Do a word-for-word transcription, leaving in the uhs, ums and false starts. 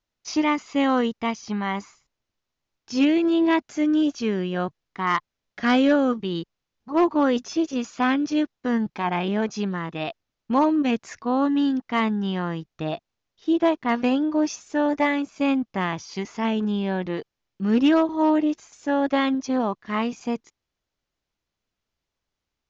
知らせをいたします。じゅうにがつにじゅうよっか火曜日ごごいちじさんじゅっぷんからよじまで紋別公民館において日高弁護士相談センター主催による無料法律相談所を開設